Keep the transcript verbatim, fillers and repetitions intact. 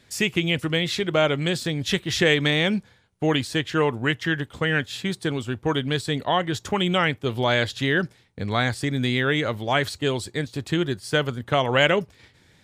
seeking information about a missing Chickasha man. forty-six-year-old Richard Clarence Houston was reported missing August twenty-ninth of last year and last seen in the area of Life Skills Institute at seventh and Colorado.